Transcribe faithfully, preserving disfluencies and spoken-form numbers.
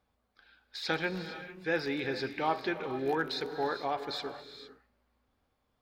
Sutton Vesey has adopted a ward support officer.